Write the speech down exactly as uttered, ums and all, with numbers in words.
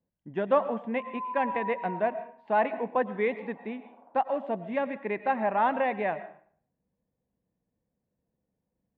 ਜਦੋਂ ਉਸਨੇ ਇੱਕ ਘੰਟੇ ਦੇ ਅੰਦਰ ਸਾਰੀ ਉਪਜ ਵੇਚ ਦਿੱਤੀ ਤਾਂ ਉਹ ਸਬਜ਼ੀਆਂ ਵਿਕਰੇਤਾ ਹੈਰਾਨ ਰਹਿ ਗਿਆ।